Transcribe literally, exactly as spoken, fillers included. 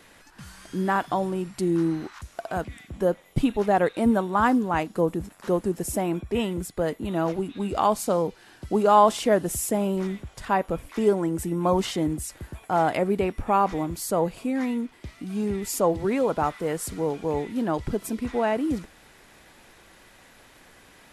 not only do uh, the people that are in the limelight go to go through the same things, but you know, we we also we all share the same type of feelings, emotions, uh, everyday problems. So hearing you so real about this will will you know put some people at ease.